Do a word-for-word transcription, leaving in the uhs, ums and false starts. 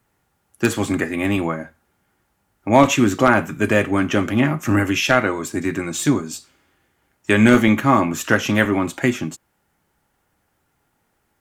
This wasn't getting anywhere, and while she was glad that the dead weren't jumping out from every shadow as they did in the sewers, the unnerving calm was stretching everyone's patience.